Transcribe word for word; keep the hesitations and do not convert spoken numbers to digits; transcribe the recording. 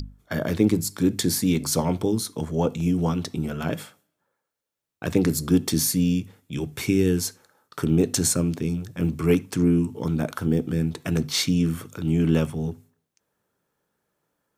I, I think it's good to see examples of what you want in your life. I think it's good to see your peers commit to something and break through on that commitment and achieve a new level.